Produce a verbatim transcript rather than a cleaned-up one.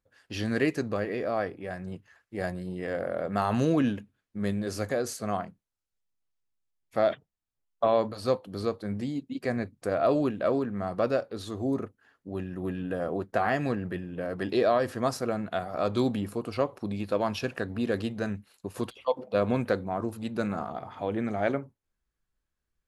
generated by إيه آي، يعني يعني آه، معمول من الذكاء الصناعي. ف اه بالظبط بالظبط، إن دي دي كانت اول اول ما بدأ الظهور وال وال والتعامل بال بالاي اي في مثلا ادوبي فوتوشوب، ودي طبعا شركة كبيرة جدا، وفوتوشوب ده منتج معروف جدا حوالين العالم.